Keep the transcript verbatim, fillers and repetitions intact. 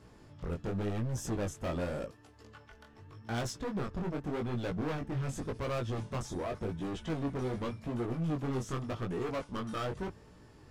ප්‍රථමයෙන් සිරස්තල ඇස්ටන් අතුරුමැතිවරණින් ලැබූ ඓතිහාසික පරාජයෙන් පසුව අත ජ්‍යෙෂ්ඨ ලිබරල් මන්ත්‍රීවරුන් ලිබරල් සංධානයේ වත්මන් නායක